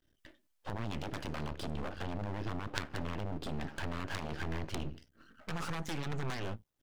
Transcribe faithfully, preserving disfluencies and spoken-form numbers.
เพราะว่าอย่างที่ปัจจุบันเรากินอยู่อะเรายังไม่รู้ด้วยซ้ำว่าผักคะน้าที่มันกินอะคะน้าไทยหรือคะน้าจีนแล้วคณะจีนแล้วมันทำไมเหรอ